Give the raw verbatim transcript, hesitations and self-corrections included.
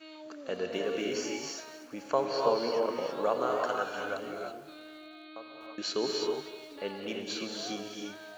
At the database, we found stories about Rama Kannabiran, Yusuf, and Lim Sun Gee.